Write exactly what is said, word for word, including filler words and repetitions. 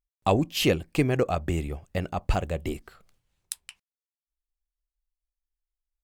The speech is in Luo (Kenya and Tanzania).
Auchiel kimedo abiriyo en apar gadek.